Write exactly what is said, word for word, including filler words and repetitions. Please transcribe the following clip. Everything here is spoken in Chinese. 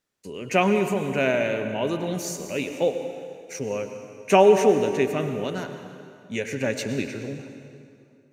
张玉凤在毛泽东死了以后所遭受的这番磨难，也是在情理之中的。